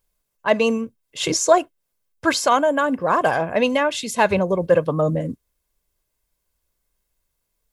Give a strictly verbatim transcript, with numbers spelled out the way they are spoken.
I mean, she's like persona non grata. I mean, now she's having a little bit of a moment.